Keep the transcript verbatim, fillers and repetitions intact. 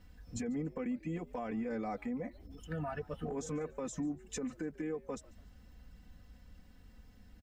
जमीन पड़ी थी जो पहाड़िया इलाके में, उसमें हमारे पशु उसमें पशु चलते थे और पशु